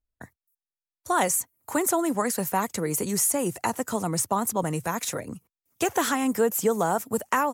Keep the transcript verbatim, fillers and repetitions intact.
Plus, Quince only works with factories that use safe, ethical, and responsible manufacturing. Get the high-end goods you'll love without